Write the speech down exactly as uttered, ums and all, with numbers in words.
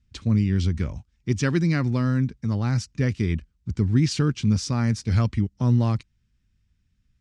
twenty years ago. It's everything I've learned in the last decade with the research and the science to help you unlock